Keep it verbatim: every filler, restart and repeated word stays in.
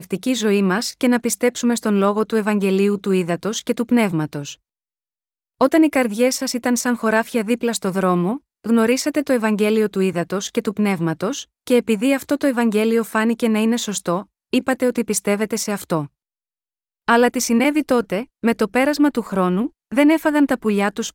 θρησκευτική ζωή μας και να πιστέψουμε στον λόγο του Ευαγγελίου του Ύδατος και του Πνεύματος. Όταν οι καρδιές σας ήταν σαν χωράφια δίπλα στο δρόμο, γνωρίσατε το Ευαγγέλιο του Ύδατος και του Πνεύματος, και επειδή αυτό το Ευαγγέλιο φάνηκε να είναι σωστό, είπατε ότι πιστεύετε σε αυτό. Αλλά τι συνέβη τότε? Με το πέρασμα του χρόνου, δεν έφαγαν τα πουλιά τους